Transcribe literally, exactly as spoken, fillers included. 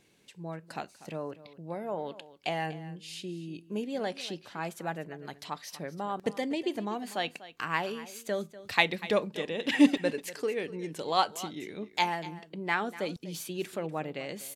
more cutthroat world, and she maybe like she cries about it and like talks to her mom, but then maybe the mom is like, I still kind of don't get it, but it's clear it means a lot to you, and now that you see it for what it is,